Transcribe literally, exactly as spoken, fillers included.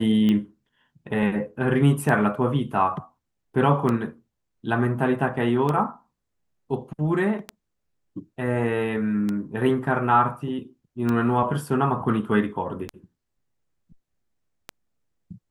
eh, riniziare la tua vita, però con la mentalità che hai ora, oppure ehm, reincarnarti in una nuova persona, ma con i tuoi ricordi.